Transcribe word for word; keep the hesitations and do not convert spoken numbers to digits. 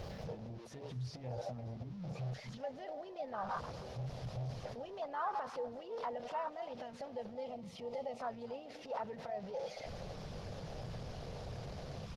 Ça nous incite aussi à s'enlever. Je veux dire oui, mais non. Oui, mais non, parce que oui, elle a clairement l'intention de devenir une studette de cent huit livres, puis elle veut le faire vite.